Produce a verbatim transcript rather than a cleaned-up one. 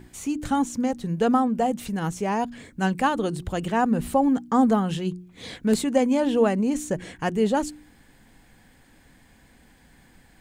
s'ils transmettent une demande d'aide financière dans le cadre du programme Faune en danger. M. Daniel Joannis a déjà